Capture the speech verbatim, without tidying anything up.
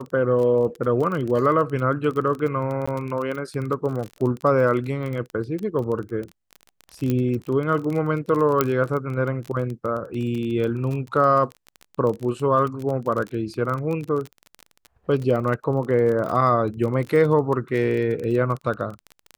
pero, pero bueno, igual a la final yo creo que no, no viene siendo como culpa de alguien en específico, porque si tú en algún momento lo llegaste a tener en cuenta y él nunca propuso algo como para que hicieran juntos, pues ya no es como que, ah, yo me quejo porque ella no está acá.